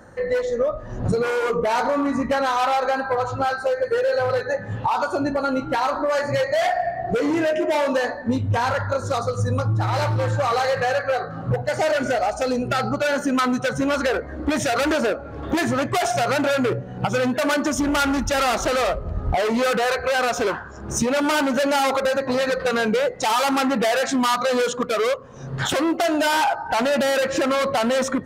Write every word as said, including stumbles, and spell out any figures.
అసలు background music కానీ RR కానీ ప్రొడక్షన్ వాల్యూస్ అయితే వేరే లెవెల్ అయితే. ఆట సందీప్ అన్న నీ క్యారెక్టర్ వైజ్ గా అయితే వెయ్యి రెట్లు బాగుంది. మీ క్యారెక్టర్స్ అసలు సినిమా చాలా ప్లస్. అలాగే డైరెక్టర్ ఒక్కసారి రండి సార్, అసలు ఇంత అద్భుతమైన సినిమా అందించారు శ్రీనివాస్ గారు. ప్లీజ్ సార్ రండి సార్, ప్లీజ్ రిక్వెస్ట్ సార్ రండి రండి. అసలు ఇంత మంచి సినిమా అందించారు అసలు. అయ్యో డైరెక్టర్ గారు అసలు సినిమా నిజంగా ఒకటైతే క్లియర్ చెప్తానండి, చాలా మంది డైరెక్షన్ మాత్రమే చేసుకుంటారు, సొంతంగా తనే డైరెక్షన్ తనే స్క్రిప్ట్